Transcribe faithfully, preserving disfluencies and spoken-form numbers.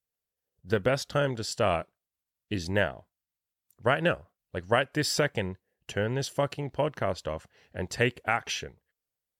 the best time to start is now. Right now. Like right this second, turn this fucking podcast off and take action.